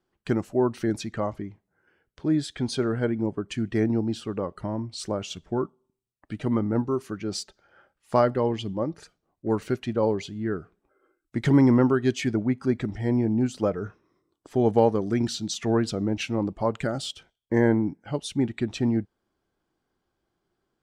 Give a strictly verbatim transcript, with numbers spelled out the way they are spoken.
can afford fancy coffee, please consider heading over to danielmiessler.com slash support to become a member for just five dollars a month or fifty dollars a year. Becoming a member gets you the weekly companion newsletter full of all the links and stories I mentioned on the podcast and helps me to continue